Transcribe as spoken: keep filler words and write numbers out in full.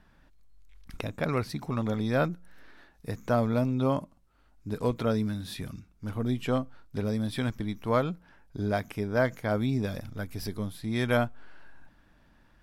Que acá el versículo en realidad está hablando de otra dimensión, mejor dicho, de la dimensión espiritual, la que da cabida, la que se considera